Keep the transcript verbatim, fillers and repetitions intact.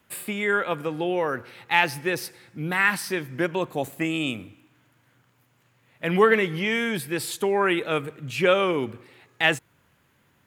fear of the Lord as this massive biblical theme. And we're going to use this story of Job as